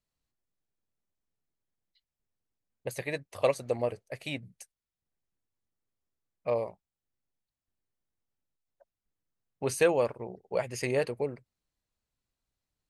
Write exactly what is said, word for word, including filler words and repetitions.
بس اكيد خلاص اتدمرت اكيد. اه. وصور و- واحداثيات وكله.